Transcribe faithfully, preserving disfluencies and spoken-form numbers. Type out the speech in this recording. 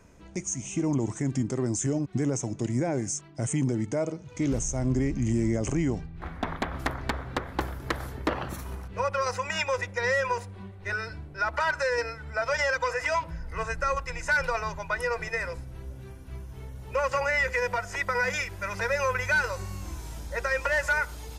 exigieron la urgente intervención de las autoridades a fin de evitar que la sangre llegue al río. Nosotros asumimos y creemos que el, la parte de la dueña de la concesión los está utilizando a los compañeros mineros. No son ellos quienes participan ahí, pero se ven obligados. Esta empresa